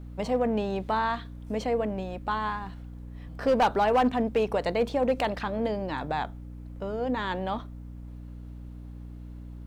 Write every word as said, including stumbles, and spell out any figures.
ไม่ใช่วันนี้ป้าไม่ใช่วันนี้ป้าคือแบบร้อยวันพันปีกว่าจะได้เที่ยวด้วยกันครั้งหนึ่งอ่ะแบบเออนานเนาะ